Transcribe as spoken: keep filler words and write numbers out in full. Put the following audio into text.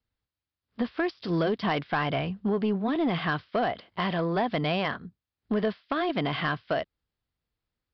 The first low tide Friday will be one and a half foot at eleven a m with a five and a half foot